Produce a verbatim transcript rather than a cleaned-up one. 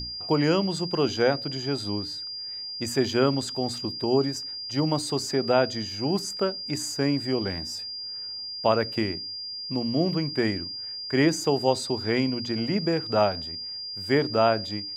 Acolhamos o projeto de Jesus e sejamos construtores de uma sociedade justa e sem violência, para que, no mundo inteiro, cresça o vosso reino de liberdade, verdade